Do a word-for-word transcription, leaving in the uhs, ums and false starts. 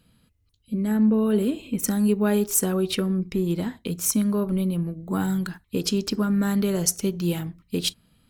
Namboole esangibwayo ekisaawe ky'omupiira ekisinga obunene mu ggwanga ekiyitibwa Mandela Stadium.